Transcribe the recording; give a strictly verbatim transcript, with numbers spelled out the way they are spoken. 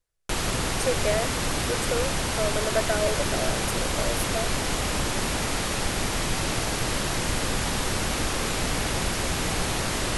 ठीक है, पूछो, मतलब बताओ बताओ आंसर बताओ इसका।